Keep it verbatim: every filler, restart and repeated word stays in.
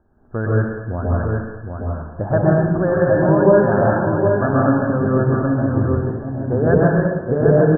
Verse one. The heavens declare the glory of God, the firmament shows his angels. Day and night, day and